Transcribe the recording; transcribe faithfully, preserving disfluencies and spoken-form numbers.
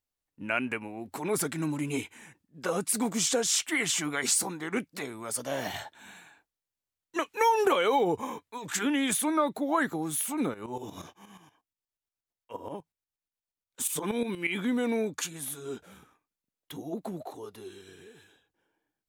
なんでもこの先の森に脱獄した死刑囚が潜んでるって噂だ。な、なんだよ、急にそんな怖い顔すんなよ。あ、その右目の傷、どこかで。